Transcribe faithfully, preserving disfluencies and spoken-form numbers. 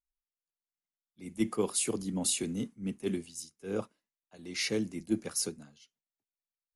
Les décors surdimensionnés mettaient le visiteur à l'échelle des deux personnages.